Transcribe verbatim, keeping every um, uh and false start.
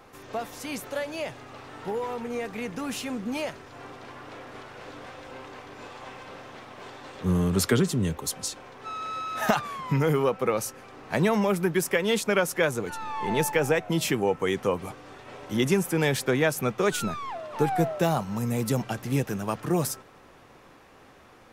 по всей стране. Помни о грядущем дне. Расскажите мне о космосе. Ха, ну и вопрос. О нем можно бесконечно рассказывать и не сказать ничего по итогу. Единственное, что ясно точно, только там мы найдем ответы на вопрос,